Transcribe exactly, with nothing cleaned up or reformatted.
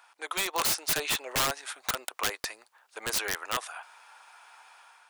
an agreeable sensation arising from contemplating the misery of another.